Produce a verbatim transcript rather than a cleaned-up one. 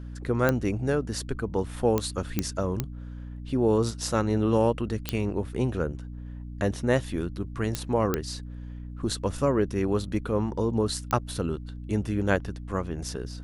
commanding no despicable force of his own, he was son-in-law to the King of England and nephew to Prince Maurice, whose authority was become almost absolute in the United Provinces.